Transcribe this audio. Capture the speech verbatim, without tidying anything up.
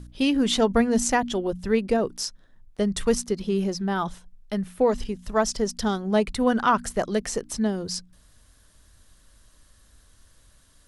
He who shall bring the satchel with three goats. Then twisted he his mouth, and forth he thrust his tongue like to an ox that licks its nose.